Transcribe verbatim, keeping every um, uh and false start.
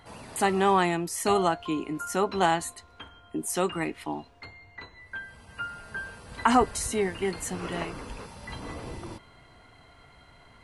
I know I am so lucky and so blessed and so grateful. I hope to see her again someday.